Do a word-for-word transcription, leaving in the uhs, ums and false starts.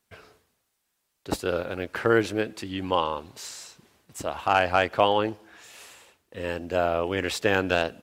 just a, an encouragement to you moms. It's a high, high calling, and uh, we understand that